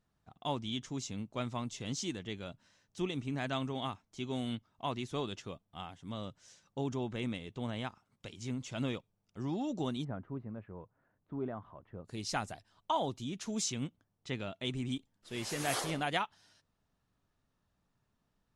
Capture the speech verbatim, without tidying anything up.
奥迪出行官方全系的这个租赁平台当中啊，提供奥迪所有的车啊，什么欧洲、北美、东南亚、北京全都有。如果你想出行的时候租一辆好车，可以下载奥迪出行这个 A P P。所以现在提醒大家，